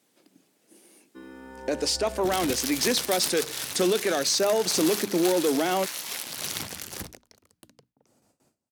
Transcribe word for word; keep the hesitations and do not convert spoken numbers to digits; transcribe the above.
At the stuff around us. It exists for us to, to look at ourselves, to look at the world around